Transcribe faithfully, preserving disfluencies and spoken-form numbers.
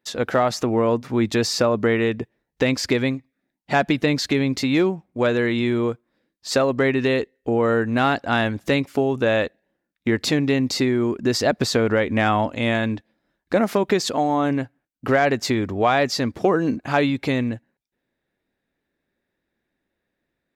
across the world. We just celebrated Thanksgiving. Happy Thanksgiving to you, whether you celebrated it or not. I'm thankful that you're tuned into this episode right now, and I'm going to focus on gratitude, why it's important, how you can